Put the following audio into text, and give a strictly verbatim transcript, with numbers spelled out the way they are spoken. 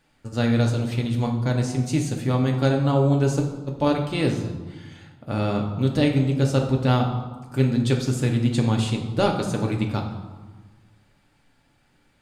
Zaiurea să nu fie nici măcar nesimțiți, să fie oameni care n-au unde să parcheze. Uh, nu te-ai gândit că s-ar putea, când încep să se ridice mașini, dacă se vor ridica,